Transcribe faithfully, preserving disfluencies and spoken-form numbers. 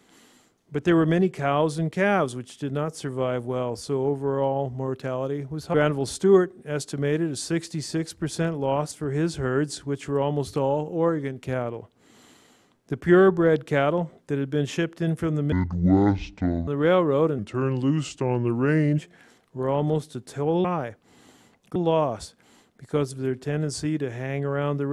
But there were many cows and calves which did not survive well, so overall mortality was high. Granville Stewart estimated a sixty-six percent loss for his herds, which were almost all Oregon cattle. The purebred cattle that had been shipped in from the Midwest on the railroad and turned loose on the range were almost a total loss because of their tendency to hang around the